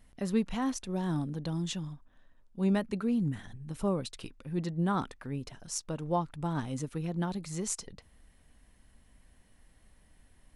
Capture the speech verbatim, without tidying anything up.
As we passed round the donjon, we met the green man, the forest keeper, who did not greet us, but walked by as if we had not existed.